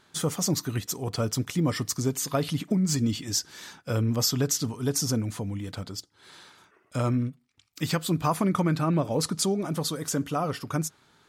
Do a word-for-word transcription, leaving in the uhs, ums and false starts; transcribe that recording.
Verfassungsgerichtsurteil zum Klimaschutzgesetz reichlich unsinnig ist, ähm, was du letzte letzte Sendung formuliert hattest. Ähm, ich habe so ein paar von den Kommentaren mal rausgezogen, einfach so exemplarisch. Du kannst